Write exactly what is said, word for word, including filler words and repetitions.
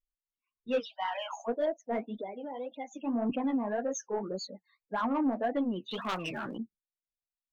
یکی برای خودت و دیگری برای کسی که ممکنه مدادش گم بشه و اون مداد نیکی ها می‌نامیم.